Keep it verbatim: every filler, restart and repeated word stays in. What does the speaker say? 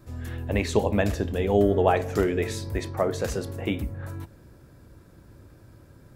And he sort of mentored me all the way through this, this process as he